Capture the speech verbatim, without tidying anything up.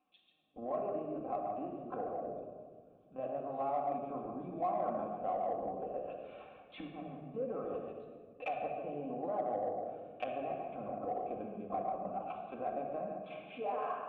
What it is about this goal that has allowed me to rewire myself a little bit to consider it at the same level as an external goal given to me by someone else. Does that make sense? Yeah.